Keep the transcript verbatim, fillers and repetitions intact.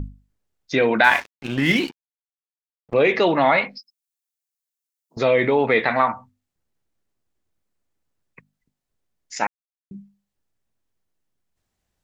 triều đại Lý với câu nói rời đô về Thăng Long.